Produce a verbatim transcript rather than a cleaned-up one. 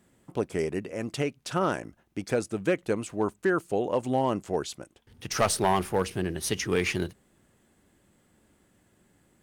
complicated and take time because the victims were fearful of law enforcement. To trust law enforcement in a situation that